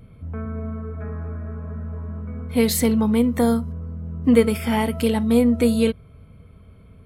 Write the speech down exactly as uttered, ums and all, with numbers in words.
Es el momento de dejar que la mente y el